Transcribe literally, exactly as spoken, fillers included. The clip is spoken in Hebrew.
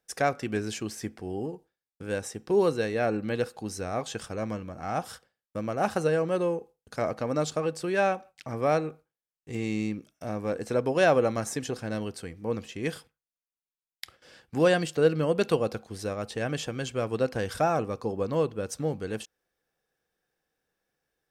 הזכרתי באיזשהו סיפור, והסיפור הזה היה על מלך כוזר שחלם על מלאך, והמלאך הזה היה אומר לו, הכוונה שלך רצויה, אבל, אבל אצל הבורא, אבל המעשים שלך אינם רצויים. בואו נמשיך. והוא היה משתדל מאוד בתורת הכוזר, עד שהיה משמש בעבודת ההיכל והקורבנות בעצמו, בלב